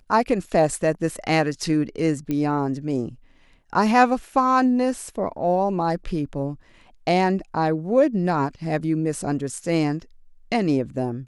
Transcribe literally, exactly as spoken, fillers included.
I confess that this attitude is beyond me. I have a fondness for all my people, and I would not have you misunderstand any of them.